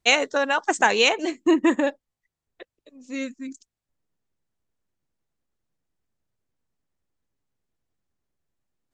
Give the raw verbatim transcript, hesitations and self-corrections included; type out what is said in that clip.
Esto no, pues está bien. Sí, sí.